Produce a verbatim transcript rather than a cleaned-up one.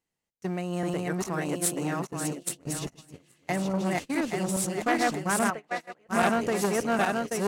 demand that your clients stay on clients. And when I hear this, why don't they, why don't they just, why don't they